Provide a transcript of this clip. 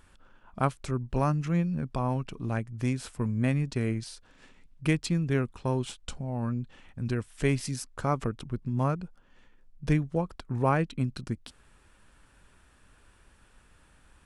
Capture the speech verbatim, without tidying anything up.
After blundering about like this for many days, getting their clothes torn and their faces covered with mud, they walked right into the